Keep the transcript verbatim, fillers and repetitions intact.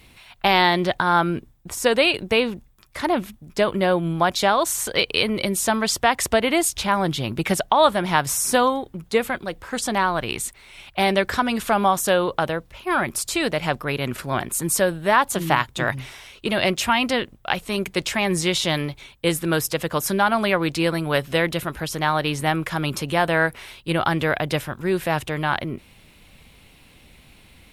And um, so they they kind of don't know much else in, in some respects, but it is challenging because all of them have so different like personalities, and they're coming from also other parents too that have great influence. And so that's a mm-hmm. factor. You know, and trying to, I think the transition is the most difficult. So not only are we dealing with their different personalities, them coming together, you know, under a different roof after not –